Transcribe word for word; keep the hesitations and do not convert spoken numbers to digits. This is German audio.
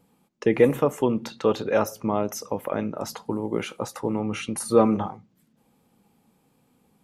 Der Genfer Fund deutet erstmals auf einen astrologisch-astronomischen Zusammenhang.